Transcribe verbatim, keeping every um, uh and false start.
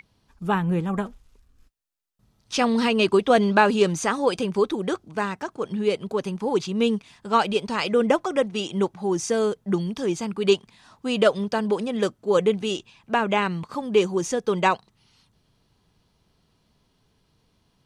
và người lao động. Trong hai ngày cuối tuần, Bảo hiểm xã hội thành phố Thủ Đức và các quận huyện của thành phố Hồ Chí Minh gọi điện thoại đôn đốc các đơn vị nộp hồ sơ đúng thời gian quy định, huy động toàn bộ nhân lực của đơn vị, bảo đảm không để hồ sơ tồn đọng.